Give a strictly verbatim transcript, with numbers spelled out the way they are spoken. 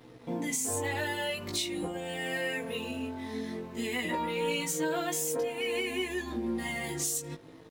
the sanctuary, there is a stillness